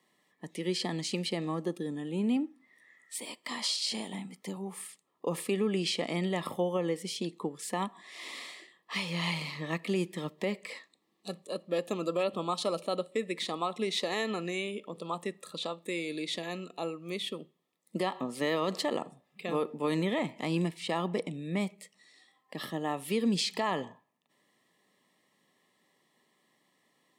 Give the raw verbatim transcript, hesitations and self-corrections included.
את תראי שאנשים שהם מאוד אדרנלינים, זה קשה להם בטירוף. או אפילו להישען לאחור על איזושהי קורסה, איי איי, רק להתרפק. את, את בעצם מדברת ממש על הצד הפיזי, כשאמרת להישען, אני אוטומטית חשבתי להישען על מישהו. גם, זה עוד שלב. כן. בוא, בואי נראה, האם אפשר באמת ככה להעביר משקל,